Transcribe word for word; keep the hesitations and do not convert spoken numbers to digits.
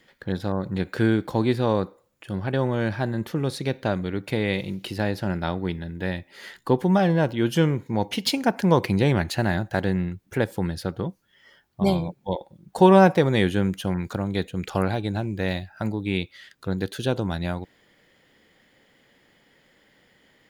그래서 인제 그 거기서 좀 활용을 하는 툴로 쓰겠다 뭐 이렇게 기사에서는 나오고 있는데 그것뿐만 아니라 요즘 뭐 피칭 같은 거 굉장히 많잖아요 다른 플랫폼에서도. 어 네. 뭐 코로나 때문에 요즘 좀 그런 게 좀 덜 하긴 한데 한국이 그런 데 투자도 많이 하고